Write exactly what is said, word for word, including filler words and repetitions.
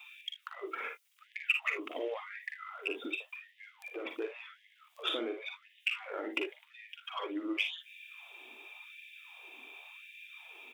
Je prends avec les sociétés installées au sein des maisons médicales, un cabinet de radiologie.